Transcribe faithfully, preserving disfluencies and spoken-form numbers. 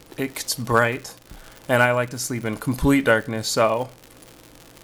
it's bright, and I like to sleep in complete darkness, so